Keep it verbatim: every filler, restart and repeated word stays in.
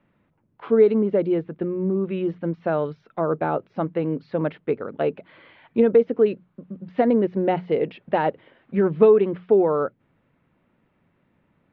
creating these ideas that the movies themselves are about something so much bigger. Like, you know, basically sending this message that you're voting for